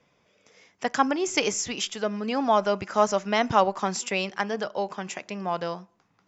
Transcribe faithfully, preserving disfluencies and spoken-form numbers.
The company said it switched to the new model because of manpower constraint under the old contracting model